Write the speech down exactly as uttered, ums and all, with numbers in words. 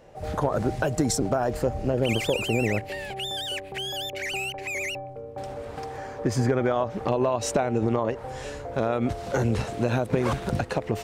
Quite a, a decent bag for November foxing anyway. This is going to be our, our last stand of the night, um, and there have been a couple of